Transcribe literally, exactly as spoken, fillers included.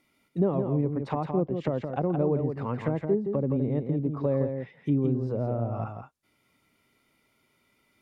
No, no I mean, if we're talking about the Sharks, I don't know what his contract is, but I mean, Anthony Duclair, he was, uh,